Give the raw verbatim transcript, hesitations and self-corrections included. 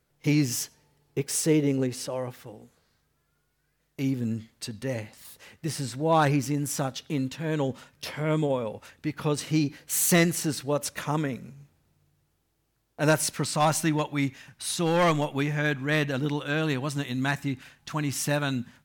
He's exceedingly sorrowful, even to death. This is why he's in such internal turmoil, because he senses what's coming. And that's precisely what we saw and what we heard read a little earlier, wasn't it, in Matthew twenty-seven,